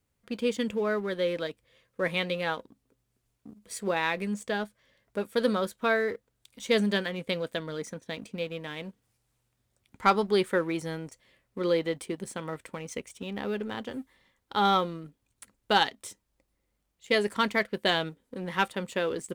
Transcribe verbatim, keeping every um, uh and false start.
Reputation tour where they like were handing out swag and stuff, but for the most part she hasn't done anything with them really since nineteen eighty-nine, probably for reasons related to the summer of twenty sixteen, I would imagine. Um but she has a contract with them, and the halftime show is the